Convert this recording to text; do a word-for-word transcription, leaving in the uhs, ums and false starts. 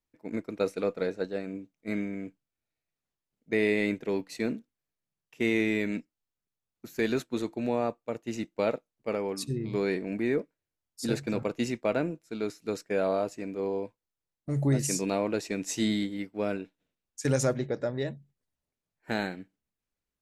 Me contaste la otra vez allá en, en de introducción que usted los puso como a participar para vol- Sí, lo de un video y los que no exacto. participaran se los, los quedaba haciendo, Un haciendo quiz. una evaluación. Sí, igual. ¿Se las aplicó también? Ja.